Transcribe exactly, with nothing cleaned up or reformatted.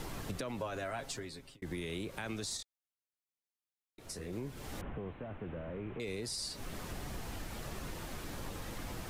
done by their actuaries at Q B E, and the rating for Saturday is